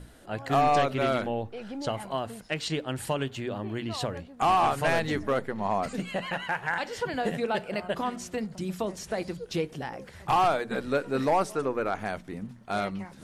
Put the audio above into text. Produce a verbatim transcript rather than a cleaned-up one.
I couldn't oh, take no. it anymore, so I've, I've actually unfollowed you. I'm really sorry. Oh, man, you've broken my heart. I just want to know if you're like in a constant default state of jet lag. Oh, the, the last little bit I have been. Um,